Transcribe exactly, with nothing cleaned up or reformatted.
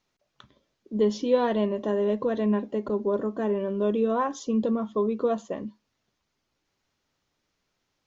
Desioaren eta debekuaren arteko borrokaren ondorioa sintoma fobikoa zen.